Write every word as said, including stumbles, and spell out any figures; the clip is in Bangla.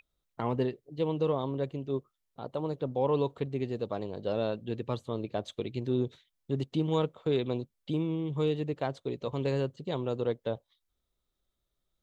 আমাদের যেমন ধরো আমরা কিন্তু আহ, তেমন একটা বড় লক্ষ্যের দিকে যেতে পারি না যারা যদি পার্সোনালি কাজ করি, কিন্তু যদি টিম ওয়ার্ক হয়ে মানে টিম হয়ে যদি কাজ করি তখন দেখা যাচ্ছে কি আমরা ধরো একটা